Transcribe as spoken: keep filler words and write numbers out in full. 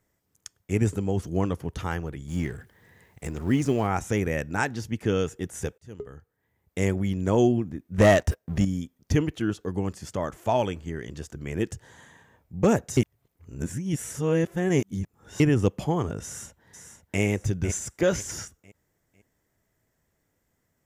It is the most wonderful time of the year. And the reason why I say that, not just because it's September and we know that the temperatures are going to start falling here in just a minute, but it is upon us. And to discuss